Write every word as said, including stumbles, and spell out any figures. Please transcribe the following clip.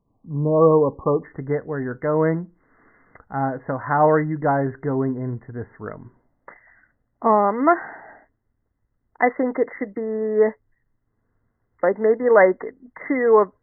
narrow approach to get where you're going. Uh, so how are you guys going into this room? Um, I think it should be like maybe like two of